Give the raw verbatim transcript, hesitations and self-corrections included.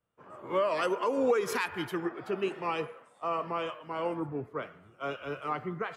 Well, I'm always happy to, to meet my, uh, my, my honourable friend, uh, and I congratulate